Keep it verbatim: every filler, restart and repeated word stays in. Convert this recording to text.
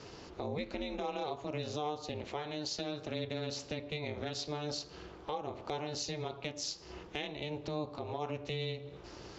A weakening dollar often results in financial traders taking investments out of currency markets and into commodity